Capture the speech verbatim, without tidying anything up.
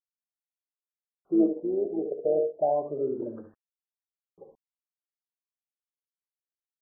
He appeared with the first five divisions.